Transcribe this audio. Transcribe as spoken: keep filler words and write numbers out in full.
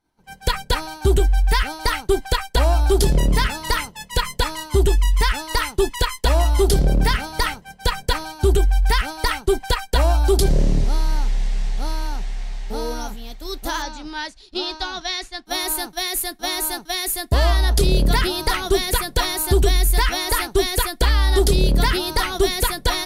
Novinha, tu tá demais, então vem sentar, vem sentar, vem sentar, vem sentar, vem sentar na pica, então vem sentar, vem sentar, vem sentar, vem sentar na pica, então vem sentar.